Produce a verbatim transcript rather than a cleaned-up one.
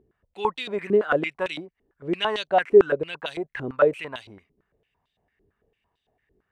कोटी विघ्ने आली तरी विनायकाचे लग्न काही थांबायचे नाही.